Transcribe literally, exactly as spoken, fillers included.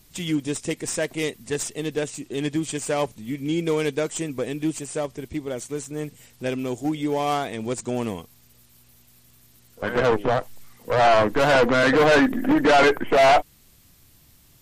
to you, just take a second, just introduce, introduce yourself. You need no introduction, but introduce yourself to the people that's listening. Let them know who you are and what's going on. Go ahead, Shot. Wow, go ahead, man. Go ahead. You got it, Shot.